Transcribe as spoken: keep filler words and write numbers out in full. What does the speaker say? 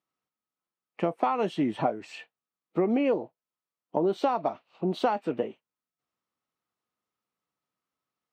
to a Pharisee's house for a meal on the Sabbath on Saturday.